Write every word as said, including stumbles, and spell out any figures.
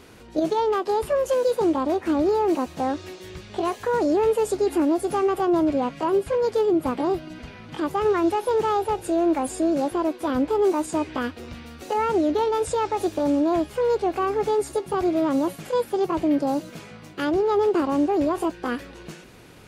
유별나게 송중기 생가를 관리해온 것도 그렇고 이혼 소식이 전해지자마자 며느리였던 손익규 흔적을 가장 먼저 생가에서 지운 것이 예사롭지 않다는 것이었다. 또한 유별난 시아버지 때문에 송익규가 호된 시집살이를 하며 스트레스를 받은 게 아니냐는 발언도 이어졌다.